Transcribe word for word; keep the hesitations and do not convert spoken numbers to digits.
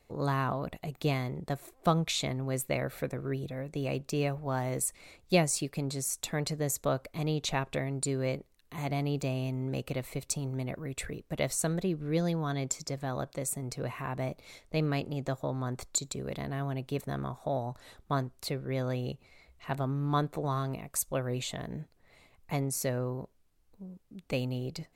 loud. Again, the function was there for the reader. The idea was, yes, you can just turn to this book, any chapter, and do it at any day and make it a fifteen minute retreat. But if somebody really wanted to develop this into a habit, they might need the whole month to do it. And I want to give them a whole month to really have a month long exploration. And so they need